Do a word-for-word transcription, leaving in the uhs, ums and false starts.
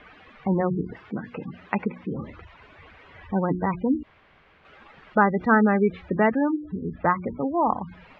I know he was smirking. I could feel it. I went back in. By the time I reached the bedroom, he was back at the wall.